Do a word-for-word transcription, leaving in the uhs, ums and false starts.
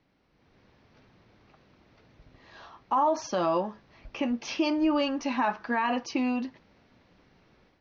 Also, continuing to have gratitude